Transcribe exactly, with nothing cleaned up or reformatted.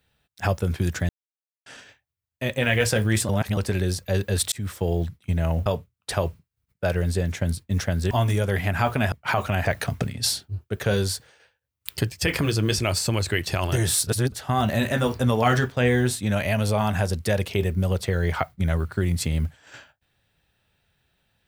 help them through the transition. And, and I guess I've recently looked at it as, as, as twofold, you know, help help veterans in trans in transition. On the other hand, how can I how can I hack companies? Because tech companies are missing out so much great talent. There's, there's a ton, and and the and the larger players, you know, Amazon has a dedicated military, you know, recruiting team.